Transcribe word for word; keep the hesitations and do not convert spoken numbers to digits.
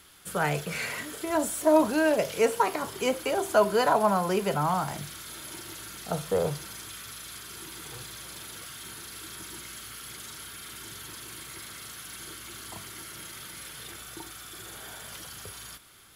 It's like, it feels so good. It's like, I, it feels so good I want to leave it on. Let's see.